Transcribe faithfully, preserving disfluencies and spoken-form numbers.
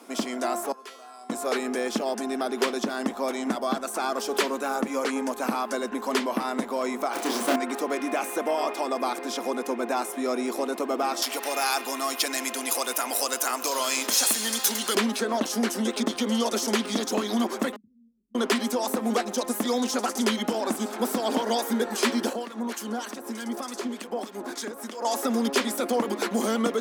میشیم دستا میذاریم بهش آب میدیم ولی گل جمع میکاریم نباید از سراشو تو رو در بیاریم متحولت میکنیم با هر نگاهی وقتش زندگی تو بدی دست باد حالا وقتش خودتو به دست بیاری خودتو ببخشی که پر هر گناهی که نمیدونی خودتم و خودتم دوراییم کسی نمیتونی بمونی کنارشون چون یکی دیگه میادشون میگیره جای اونو اون پیریت آسمون ولی جات سیاه میشه وقتی میری بارزون ما سالها راستیم بهت میشی دیده حالمونو چون هر کسی نمیفهمه چی میگه باقیمون چه حسی دور آسمونی که بی ستاره بود مهمه